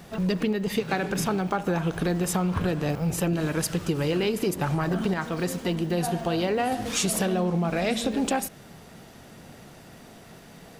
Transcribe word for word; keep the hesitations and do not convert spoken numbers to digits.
Depinde de fiecare persoană în parte dacă crede sau nu crede în semnele respective. Ele există. Acum depinde dacă vrei să te ghidezi după ele și să le urmărești, atunci